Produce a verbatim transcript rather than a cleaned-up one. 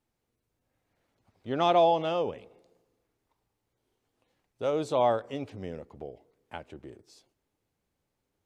You're not all-knowing. Those are incommunicable attributes.